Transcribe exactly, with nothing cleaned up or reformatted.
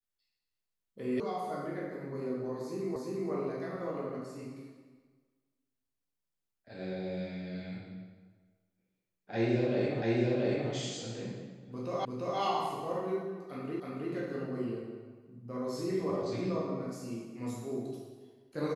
إيه، تقع في امريكا الجنوبيه، البرازيل البرازيل ولا كندا ولا المكسيك؟ آه... اي دولة ايه مع... اي دولة ايه معلش سؤال تاني. بتقع بتقع في قاره امريكا امريكا الجنوبيه. برازيل ولا كندا البرازيل. ولا المكسيك؟ مظبوط. كندا.